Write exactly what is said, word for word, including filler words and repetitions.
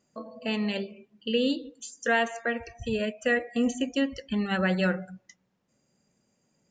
en el Lee Strasberg Theatre Institute en Nueva York.